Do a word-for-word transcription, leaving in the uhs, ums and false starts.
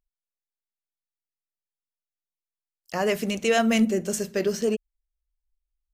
Ah, definitivamente, entonces Perú sería